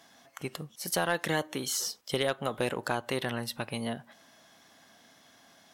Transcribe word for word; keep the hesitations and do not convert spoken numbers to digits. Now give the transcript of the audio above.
gitu, secara gratis. Jadi aku nggak bayar U K T dan lain sebagainya.